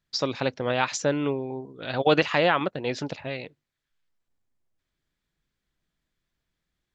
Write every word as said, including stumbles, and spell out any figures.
توصل لحالة اجتماعية أحسن، وهو دي الحياة عامة، هي دي سنة الحياة يعني.